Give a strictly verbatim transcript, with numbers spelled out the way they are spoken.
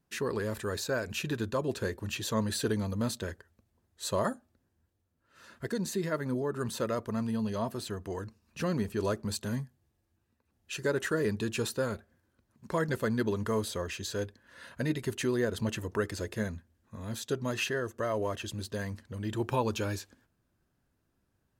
shortly after I sat, and she did a double take when she saw me sitting on the mess deck. Sir? I couldn't see having the wardroom set up when I'm the only officer aboard. Join me if you like, Miss Dang. She got a tray and did just that. Pardon if I nibble and go, sir, she said. I need to give Juliet as much of a break as I can. Well, I've stood my share of brow watches, Miss Dang. No need to apologize.